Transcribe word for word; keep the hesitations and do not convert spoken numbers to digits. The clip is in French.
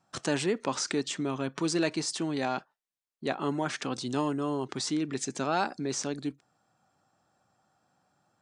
partagé parce que tu m'aurais posé la question il y a, il y a un mois, je t'aurais dit non, non, impossible, et cetera. Mais c'est vrai que depuis